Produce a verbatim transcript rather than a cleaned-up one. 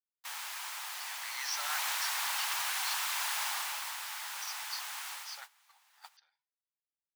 sagt, stolz, dass sie zum Geburtstag bekommen hatte.